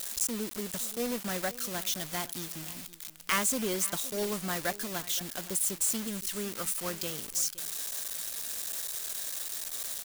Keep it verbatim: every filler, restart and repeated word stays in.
absolutely the whole of my recollection of that evening, as it is the whole of my recollection of the succeeding three or four days.